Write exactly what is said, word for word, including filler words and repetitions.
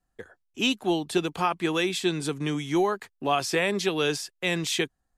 equal to the populations of New York, Los Angeles, and Chicago.